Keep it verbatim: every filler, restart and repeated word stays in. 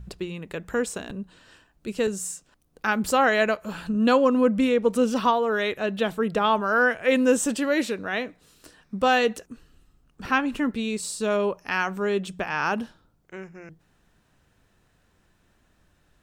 to being a good person, because I'm sorry, I don't, no one would be able to tolerate a Jeffrey Dahmer in this situation, right? But having her be so average bad, mm-hmm.